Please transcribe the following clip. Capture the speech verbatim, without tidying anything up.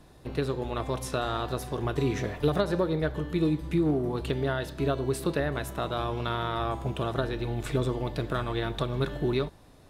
inteso come una forza trasformatrice. La frase poi che mi ha colpito di più e che mi ha ispirato questo tema è stata una, appunto, una frase di un filosofo contemporaneo che è Antonio Mercurio,